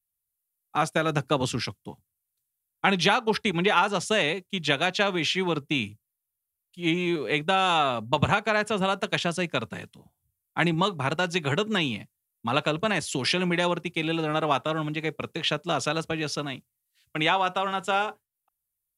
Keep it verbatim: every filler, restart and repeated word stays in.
आज त्याला धक्का बसू शकतो. आणि ज्या गोष्टी म्हणजे आज असं आहे की जगाच्या वेशीवरती की एकदा बभरा करायचा झाला तर कशाचाही करता येतो. आणि मग भारतात जे घडत नाहीये, मला कल्पना आहे सोशल मीडियावरती केलेलं जाणारं वातावरण म्हणजे काही प्रत्यक्षातलं असायलाच पाहिजे असं नाही, पण या वातावरणाचा